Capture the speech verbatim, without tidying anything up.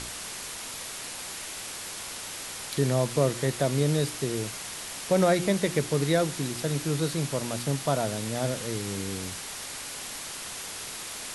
Sino porque también, este, bueno, hay gente que podría utilizar incluso esa información para dañar, eh,